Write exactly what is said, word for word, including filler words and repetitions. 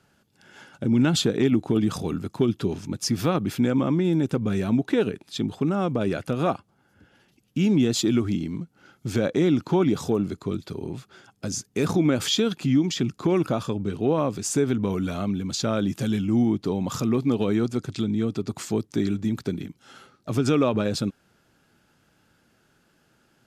האמונה שהאל הוא כל יכול וכל טוב מציבה בפני המאמין את הבעיה המוכרת, שמכונה בעיית הרע. אם יש אלוהים, והאל כל יכול וכל טוב, אז איך הוא מאפשר קיום של כל כך הרבה רוע וסבל בעולם, למשל התעללות או מחלות נוראיות וקטלניות התוקפות ילדים קטנים? אבל זו לא הבעיה שלנו.